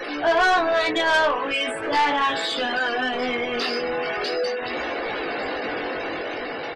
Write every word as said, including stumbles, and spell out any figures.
All I know is that I should.